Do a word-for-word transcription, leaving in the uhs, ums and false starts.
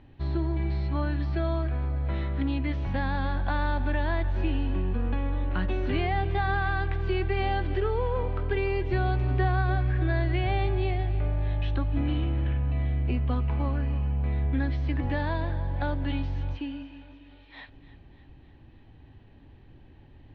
Иисус свой взор в небеса обрати, от света к тебе вдруг придет вдохновение, чтоб мир и покой навсегда обрести.